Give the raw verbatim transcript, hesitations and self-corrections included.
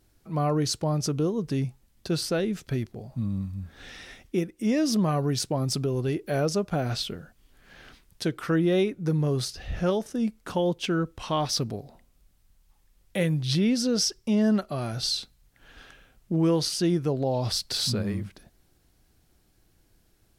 my responsibility to save people. Mm-hmm. It is my responsibility as a pastor to create the most healthy culture possible. And Jesus in us will see the lost saved. Mm-hmm.